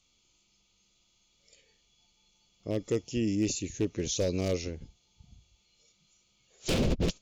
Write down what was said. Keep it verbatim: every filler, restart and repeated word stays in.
а какие есть еще персонажи